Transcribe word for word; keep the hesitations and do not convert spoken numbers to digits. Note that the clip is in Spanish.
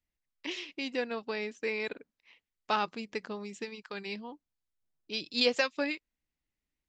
Y yo no puede ser, papi, te comiste mi conejo. Y, y esa fue,